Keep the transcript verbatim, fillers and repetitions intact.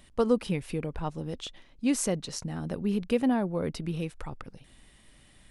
But look here, Fyodor Pavlovich, you said just now that we had given our word to behave properly.